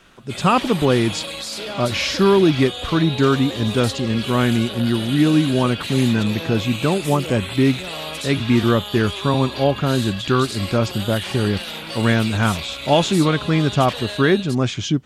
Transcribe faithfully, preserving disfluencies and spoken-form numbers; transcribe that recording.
The top of the blades uh, surely get pretty dirty and dusty and grimy, and you really want to clean them because you don't want that big egg beater up there throwing all kinds of dirt and dust and bacteria around the house. Also, you want to clean the top of the fridge unless you're super